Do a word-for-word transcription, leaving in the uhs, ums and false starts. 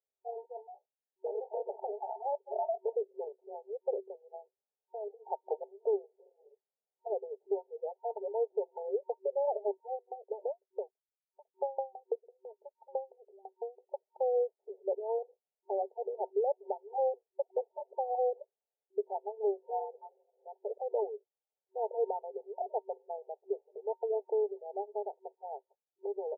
Nên cho nó để thấy được phần hồn hết là cái việc gì mà nhất cái điều này hay đi học của vấn đề hay là điều trường thì đã có một cái môi trường mới và cái đó là một môi môi là rất được các cô các cô là cô các cô chỉ dạy hơn hay là theo đi học lớp ngắn hơn các cô sát sao hơn thì khả năng người cha nó sẽ thay đổi. Và thầy bà nói đúng là phần này là chuyển đến một cái cô vì nó đang giai đoạn học hỏi bây giờ lại